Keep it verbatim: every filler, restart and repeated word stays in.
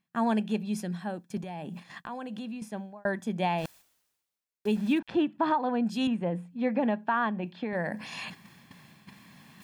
I want to give you some hope today. I want to give you some word today. If you keep following Jesus, you're going to find the cure.